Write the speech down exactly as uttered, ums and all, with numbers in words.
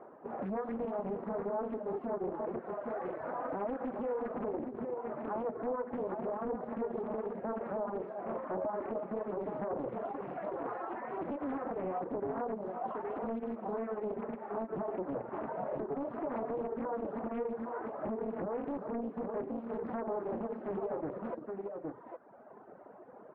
Young man who's so young in the service. I hope you hear with me. I have four kids. I understood the many phone calls about them getting in trouble. It didn't happen to us, but it happened clean, glaring, untouchable. The first time they were trying to create the greatest reason for people in trouble in the history of it.